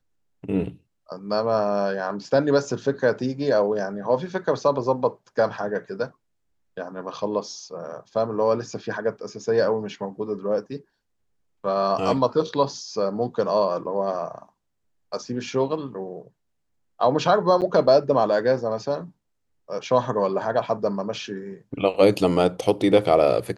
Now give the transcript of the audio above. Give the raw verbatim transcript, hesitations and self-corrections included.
مم. انما يعني مستني بس الفكره تيجي، او يعني هو في فكره بس انا بظبط كام حاجه كده. يعني بخلص آه، فاهم اللي هو لسه في حاجات اساسيه قوي مش موجوده دلوقتي. فاما أيوة. تخلص آه، ممكن اه اللي هو اسيب الشغل و... او مش عارف بقى، ممكن بقدم على اجازه مثلا آه، شهر ولا حاجه لحد اما امشي. لغاية لما تحط إيدك على